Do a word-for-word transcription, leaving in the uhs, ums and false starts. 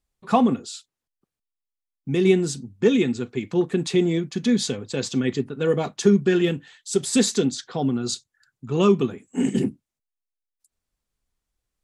commoners. Millions, billions of people continue to do so. It's estimated that there are about two billion subsistence commoners globally.